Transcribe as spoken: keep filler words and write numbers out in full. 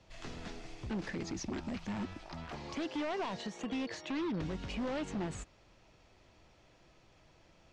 I'm crazy smart like that. Take your lashes to the extreme with Pure Ultimate.